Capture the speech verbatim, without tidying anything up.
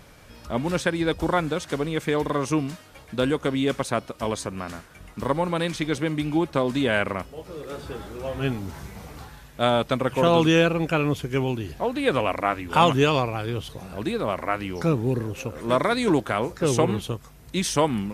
amb una sèrie de corrandes que venia a fer el resum d'allò que havia passat a la setmana. Ramon Manent, sigues benvingut al Dia R. Moltes gràcies, igualment. Uh, Te'n recordes? Això del Dia R encara no sé què vol dir. El dia de la ràdio. Ah, el dia de la ràdio, esclar. El dia de la ràdio. Que burro soc. La ràdio local, som i som